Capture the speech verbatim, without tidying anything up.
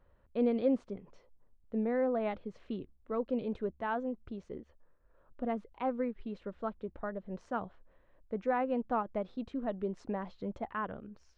In an instant the mirror lay at his feet, broken into a thousand pieces, but as every piece reflected part of himself, the dragon thought that he too had been smashed into atoms.